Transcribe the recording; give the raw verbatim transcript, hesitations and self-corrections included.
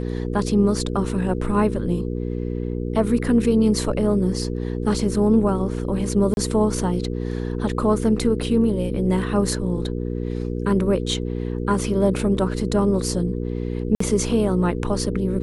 that he must offer her privately. Every convenience for illness, that his own wealth or his mother's foresight had caused them to accumulate in their household, and which, as he learned from Doctor Donaldson, Missus Hale might possibly repeat.